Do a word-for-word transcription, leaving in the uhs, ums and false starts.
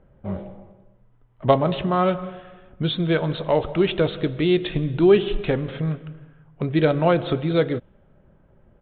Aber manchmal müssen wir uns auch durch das Gebet hindurchkämpfen und wieder neu zu dieser Gewissheit